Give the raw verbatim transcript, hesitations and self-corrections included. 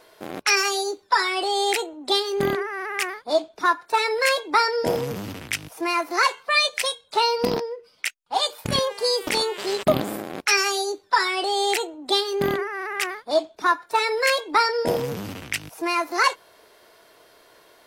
I farted again. It popped on my bum. Smells like fried chicken. It's stinky, stinky. Oops, I farted again. It popped on my bum. Smells like